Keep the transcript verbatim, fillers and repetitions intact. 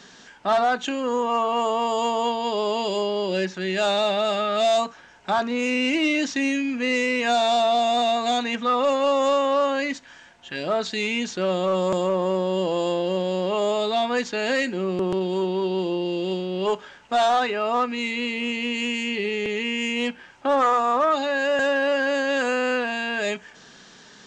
על התשועות ועל הניסים ועל הנפלאות שעשיסו לעמנו בימים ההם.